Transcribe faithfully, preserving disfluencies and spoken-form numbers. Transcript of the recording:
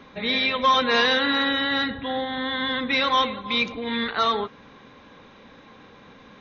الذي ظننتم بربكم أرض